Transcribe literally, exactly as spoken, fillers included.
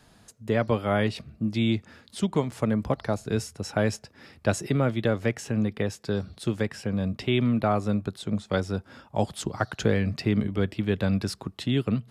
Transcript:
der Bereich die Zukunft von dem Podcast ist. Das heißt, dass immer wieder wechselnde Gäste zu wechselnden Themen da sind, beziehungsweise auch zu aktuellen Themen, über die wir dann diskutieren.